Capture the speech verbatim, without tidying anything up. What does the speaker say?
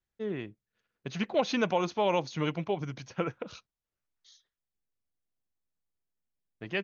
Et tu fais quoi en Chine à part le sport alors? Parce que tu me réponds pas en fait depuis tout à l'heure. T'inquiète.